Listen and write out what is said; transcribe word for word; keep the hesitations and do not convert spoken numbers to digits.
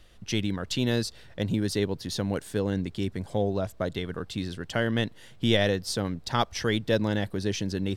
J D Martinez, and he was able to somewhat fill in the gaping hole left by David Ortiz's retirement. He added some top trade deadline acquisitions in Nathan